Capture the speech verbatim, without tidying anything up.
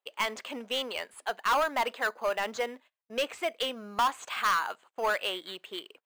and convenience of our Medicare quote engine makes it a must-have for A E P.